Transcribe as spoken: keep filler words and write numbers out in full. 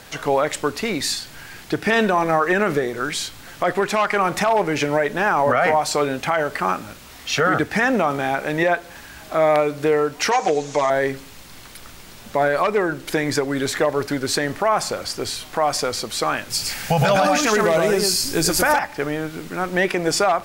expertise depend on our innovators. Like we're talking on television right now right. across an entire continent. Sure. We depend on that, and yet uh, they're troubled by by other things that we discover through the same process, this process of science. Well, Bill, evolution, everybody, is, is, is a fact. fact. I mean, we're not making this up.